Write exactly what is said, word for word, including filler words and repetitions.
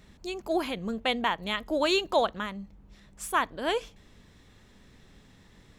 ยิ่งกูเห็นมึงเป็นแบบเนี้ยกูก็ยิ่งโกรธมันสัตว์เอ้ย